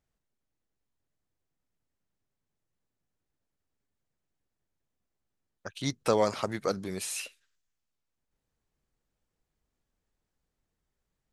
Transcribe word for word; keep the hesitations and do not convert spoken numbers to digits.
اكيد طبعا، حبيب قلبي ميسي.